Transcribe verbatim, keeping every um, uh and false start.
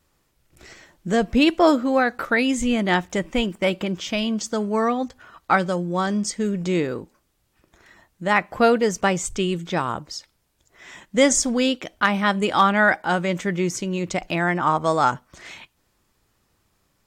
The people who are crazy enough to think they can change the world are the ones who do. That quote is by Steve Jobs. This week, I have the honor of introducing you to Aaron Avila.